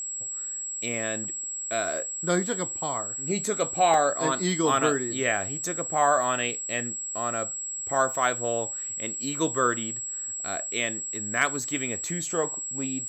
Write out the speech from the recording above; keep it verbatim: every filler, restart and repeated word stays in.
and uh, no, he took a par. He took a par on an eagle on birdied. A, yeah, he took a par on a and on a par five hole and eagle birdied, uh, and and that was giving a two stroke lead